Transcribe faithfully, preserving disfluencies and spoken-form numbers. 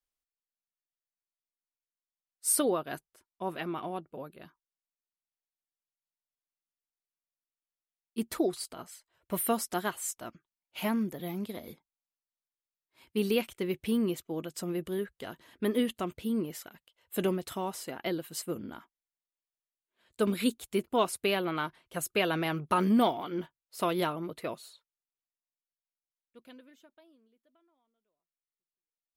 Såret av Emma Adbåge. I torsdags, på första rasten, hände det en grej. Vi lekte vid pingisbordet som vi brukar, men utan pingisrack, för de är trasiga eller försvunna. De riktigt bra spelarna kan spela med en banan, sa Jarmo till oss. Då kan du väl köpa in lite bananer då?